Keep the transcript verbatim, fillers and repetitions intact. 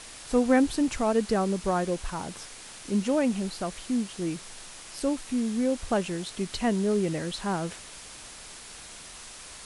So Remsen trotted down the bridle paths, enjoying himself hugely. So few real pleasures do ten millionaires have.